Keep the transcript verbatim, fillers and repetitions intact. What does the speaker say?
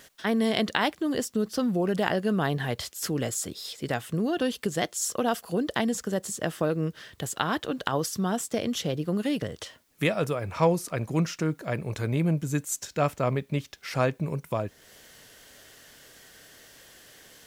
Eine Enteignung ist nur zum Wohle der Allgemeinheit zulässig. Sie darf nur durch Gesetz oder aufgrund eines Gesetzes erfolgen, das Art und Ausmaß der Entschädigung regelt. Wer also ein Haus, ein Grundstück, ein Unternehmen besitzt, darf damit nicht schalten und walten.